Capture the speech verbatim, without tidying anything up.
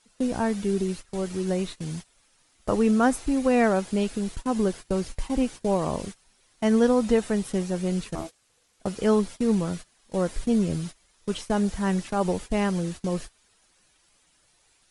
our duties toward relations, but we must beware of making public those petty quarrels and little differences of interest, of ill humor or opinion, which sometimes trouble families most